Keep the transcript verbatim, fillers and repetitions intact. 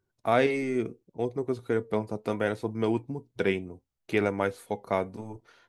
Aí, outra coisa que eu queria perguntar também era sobre o meu último treino, que ele é mais focado.